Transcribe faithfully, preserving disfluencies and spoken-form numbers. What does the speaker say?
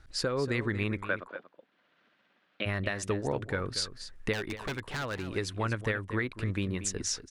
so they remain equivocal. And as the world goes, their equivocality is one of their great conveniences.